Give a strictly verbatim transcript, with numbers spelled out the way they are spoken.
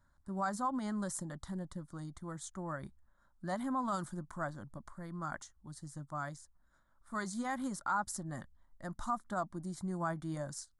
The wise old man listened attentively to her story. "Let him alone for the present, but pray much," was his advice, "for as yet he is obstinate and puffed up with these new ideas.